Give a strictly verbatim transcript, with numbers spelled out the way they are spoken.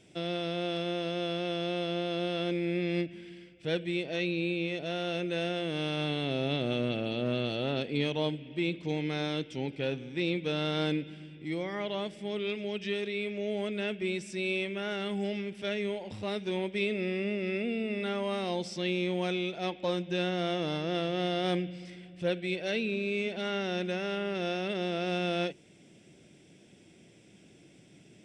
فبأي آلاء ربكما تكذبان يعرف المجرمون بسيماهم فيؤخذ بالنواصي والأقدام فبأي آلاء